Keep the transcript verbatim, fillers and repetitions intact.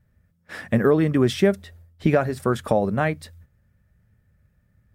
And early into his shift, he got his first call of the night.